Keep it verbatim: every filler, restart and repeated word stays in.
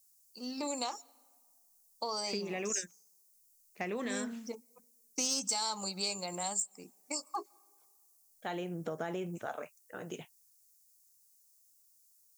¿Luna o Sí, la luna. Deimos? La luna. Ninja. Sí, ya, muy bien, ganaste. Talento, talento, arre. No, mentira.